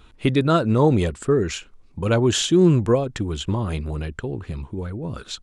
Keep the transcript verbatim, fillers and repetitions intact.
He did not know me at first, but I was soon brought to his mind when I told him who I was.